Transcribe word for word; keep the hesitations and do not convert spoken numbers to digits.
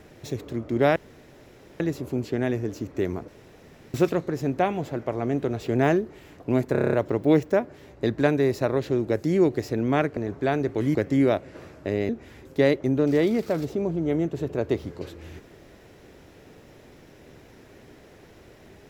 estructurales y funcionales del sistema. Nosotros presentamos al Parlamento Nacional nuestra propuesta, el Plan de Desarrollo Educativo, que se enmarca en el Plan de Política Educativa, eh, que hay, en donde ahí establecimos lineamientos estratégicos.